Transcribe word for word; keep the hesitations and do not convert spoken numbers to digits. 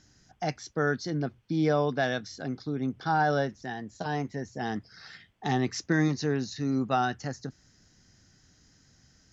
experts in the field that have, including pilots and scientists and and experiencers who've uh, testified